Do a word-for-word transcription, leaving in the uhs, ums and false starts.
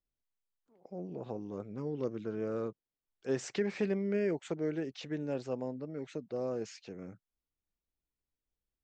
Allah Allah, ne olabilir ya? Eski bir film mi yoksa böyle iki binler zamanında mı yoksa daha eski mi?